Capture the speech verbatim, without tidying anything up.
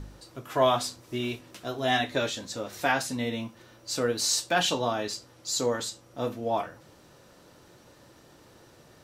across the Atlantic Ocean. So a fascinating sort of specialized source of water.